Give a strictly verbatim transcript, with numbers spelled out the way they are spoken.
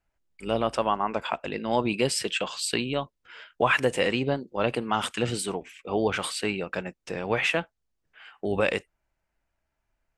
لا لا طبعا عندك حق، لان هو بيجسد شخصيه واحده تقريبا، ولكن مع اختلاف الظروف. هو شخصيه كانت وحشه وبقت